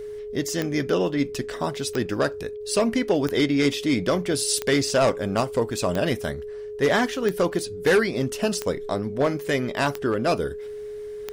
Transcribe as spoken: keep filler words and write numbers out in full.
It's in the ability to consciously direct it. Some people with A D H D don't just space out and not focus on anything. They actually focus very intensely on one thing after another.